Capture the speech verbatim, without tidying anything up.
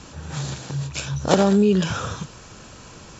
рамиль